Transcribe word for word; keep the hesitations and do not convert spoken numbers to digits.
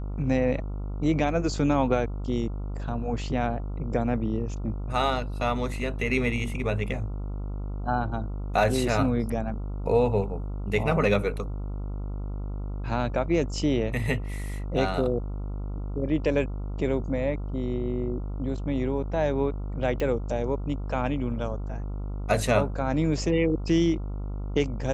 ने ये गाना तो सुना होगा कि खामोशियाँ, एक गाना भी है इसमें। हाँ, खामोशियाँ तेरी मेरी इसी की बात है क्या? हाँ हाँ, ये अच्छा। इसी मूवी का गाना। ओ हो हो देखना और पड़ेगा फिर तो। हाँ, काफी अच्छी है। एक हाँ। स्टोरी टेलर के रूप में है कि जो उसमें हीरो होता है वो राइटर होता है, वो अपनी कहानी ढूंढ रहा होता है। अच्छा। और कहानी उसे उसी एक घर